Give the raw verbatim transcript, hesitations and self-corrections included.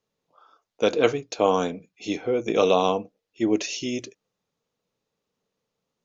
that every time he heard the alarm he would heed